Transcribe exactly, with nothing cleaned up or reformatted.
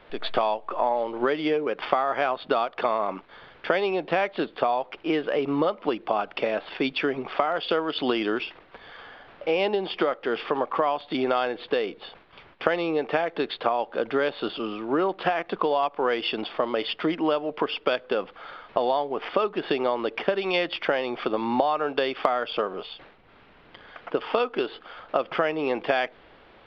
Tactics Talk on radio at firehouse dot com. Training and Tactics Talk is a monthly podcast featuring fire service leaders and instructors from across the United States. Training and Tactics Talk addresses real tactical operations from a street-level perspective, along with focusing on the cutting-edge training for the modern-day fire service. The focus of Training and Tactics